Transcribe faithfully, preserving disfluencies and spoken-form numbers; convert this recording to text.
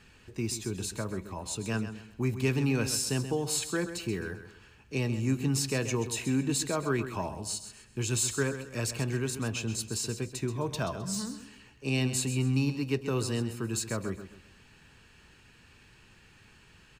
these to a discovery call. So again, we've given you a simple script here, and you can schedule two discovery calls. There's a script, as Kendra just mentioned, specific to hotels, mm-hmm. and so you need to get those in for discovery.